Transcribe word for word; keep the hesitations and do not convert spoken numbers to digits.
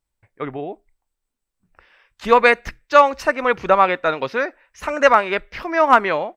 여기 뭐? 기업의 특정 책임을 부담하겠다는 것을 상대방에게 표명하며